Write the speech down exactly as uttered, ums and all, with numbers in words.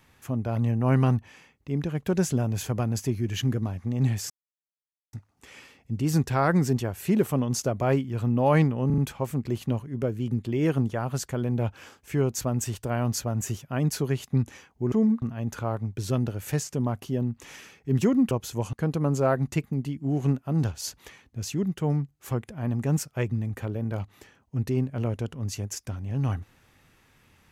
von Daniel Neumann, dem Direktor des Landesverbandes der jüdischen Gemeinden in Hessen. In diesen Tagen sind ja viele von uns dabei, ihren neuen und hoffentlich noch überwiegend leeren Jahreskalender für zwanzig dreiundzwanzig einzurichten, Urlaub eintragen, besondere Feste markieren. Im Judentumswochen könnte man sagen, ticken die Uhren anders. Das Judentum folgt einem ganz eigenen Kalender und den erläutert uns jetzt Daniel Neumann.